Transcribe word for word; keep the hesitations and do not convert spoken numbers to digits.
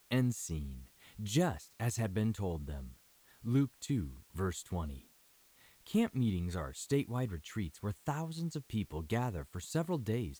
and seen, just as had been told them. Luke two, verse twenty. Camp meetings are statewide retreats where thousands of people gather for several days